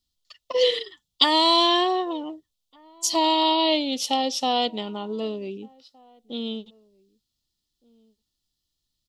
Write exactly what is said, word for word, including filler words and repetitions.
อาใช่ใช่ๆแนวนั้นเลยอืม